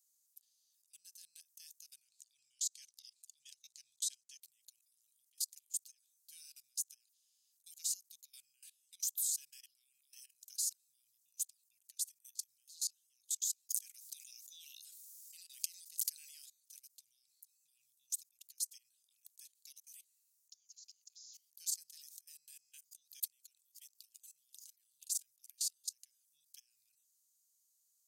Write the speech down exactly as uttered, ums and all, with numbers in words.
Annetin tehtävänä on myös kertoa omia kokemuksia tekniikan opiskelusta ja työelämästä ja kuinka sattukaan just se meillä on aiheena tässä Maailmanpuusta podcastin ensimmäisessä jaksossa. Tervetuloa kuulolle. Minä olen Kimmo Pitkänen ja tervetuloa Maailmanpuusta podcastiin Anette Kalperi. Kiitos, kiitos. Työskentelit ennen puutekniikan opintoja nuorten ja lasten parissa sekä U P M:n